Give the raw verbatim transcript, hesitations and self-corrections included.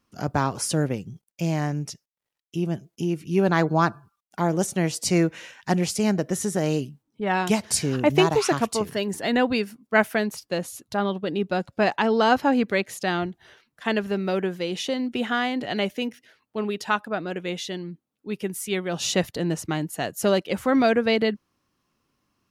about serving. And even Eve, you and I want our listeners to understand that this is a yeah. get to. I think there's a, a couple to. of things. I know we've referenced this Donald Whitney book, but I love how he breaks down kind of the motivation behind. And I think when we talk about motivation, we can see a real shift in this mindset. So like if we're motivated